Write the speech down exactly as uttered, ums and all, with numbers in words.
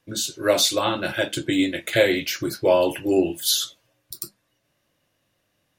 Ruslana had to be in a cage with wild wolves.